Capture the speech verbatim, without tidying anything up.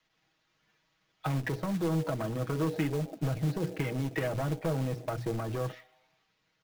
Aunque son de un tamaño reducido, las luces que emite abarca un espacio mayor.